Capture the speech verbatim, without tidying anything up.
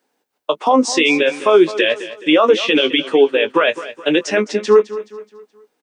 Upon seeing their foe's death, the other shinobi caught their breath, and attempted to repel